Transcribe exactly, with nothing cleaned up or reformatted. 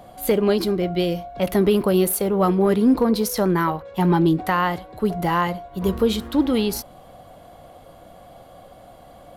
Ser mãe de um bebê é também conhecer o amor incondicional, é amamentar, cuidar e depois de tudo isso,